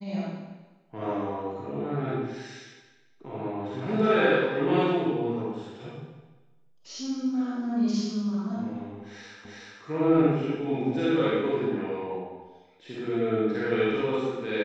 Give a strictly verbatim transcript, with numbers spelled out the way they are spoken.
어, 그러면은, 어, 지금 한 달에 얼마 정도 모은다고 하셨죠? 십만 원, 이십만 원? 어, 그러면은 조금 문제가 있거든요. 지금 제가 여쭤봤을 때